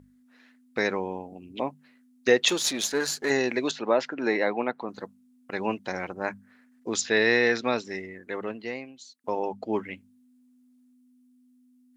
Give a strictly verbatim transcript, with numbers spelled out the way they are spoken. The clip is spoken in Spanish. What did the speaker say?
pero no. De hecho, si usted es, eh, le gusta el básquet, le hago una contrapregunta, ¿verdad? ¿Usted es más de LeBron James o Curry?